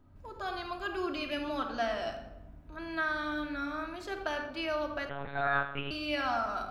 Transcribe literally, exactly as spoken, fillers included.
พวกตอนนี้มันก็ดูดีไปหมดแหละมันนานนะไม่ใช่แป๊บเดียวไปเดียว